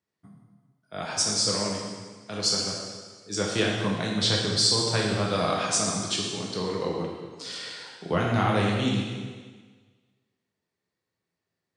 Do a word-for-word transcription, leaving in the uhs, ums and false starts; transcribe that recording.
آه، حسن السرعوني، أهلا وسهلا. إذا في عندكم أي مشاكل بالصوت، هي هذا حسن عم بتشوفوا أنتوا أول بأول. وعندنا على يميني